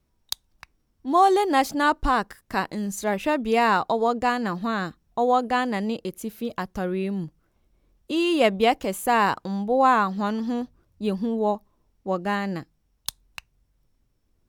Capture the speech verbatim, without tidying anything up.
Mole National Park ka nsrahwɛbea a ɔwɔ Ghana ho a ɔwɔ Ghana ne Atifi Atɔre mu. Iyi yɛ bea kɛse a mboa a hɔn ho yɛ hu wɔ wɔ Ghana.